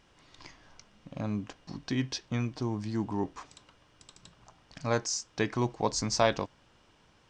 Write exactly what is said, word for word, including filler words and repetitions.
and put it into view group. Let's take a look what's inside of